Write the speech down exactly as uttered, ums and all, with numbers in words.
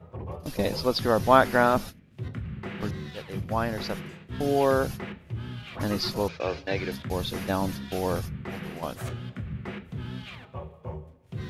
Okay, so let's do our black graph. We're going to get a y-intercept of four and a slope of negative four, so down four, over one.